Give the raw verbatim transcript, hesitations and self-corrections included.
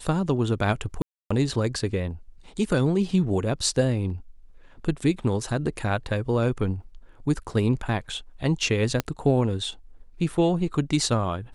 Father was about to put on his legs again. If only he would abstain. But Vignoles had the card table open, with clean packs and chairs at the corners, before he could decide.